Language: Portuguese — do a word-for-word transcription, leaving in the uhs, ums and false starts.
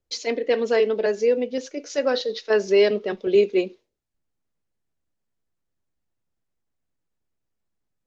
sempre temos aí no Brasil. Me diz o que que você gosta de fazer no tempo livre.